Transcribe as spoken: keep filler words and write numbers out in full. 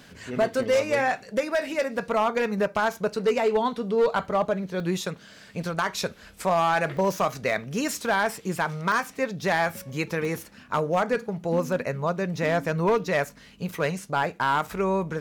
But today, uh, they were here in the program in the past, but today I want to do a proper introduction introduction for both of them. Guy Strass is a master jazz guitarist, awarded composer, and modern jazz and world jazz influenced by Afro